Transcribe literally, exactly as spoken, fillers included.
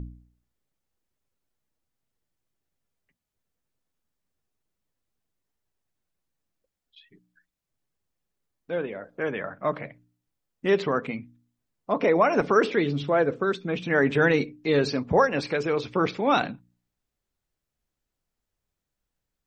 There they are. There they are. Okay. It's working. Okay. One of the first reasons why the first missionary journey is important is because it was the first one.